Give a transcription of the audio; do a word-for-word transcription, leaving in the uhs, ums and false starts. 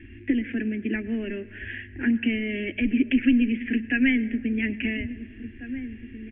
tutte le forme di lavoro anche, e, di, e quindi di sfruttamento, quindi anche di sfruttamento. Quindi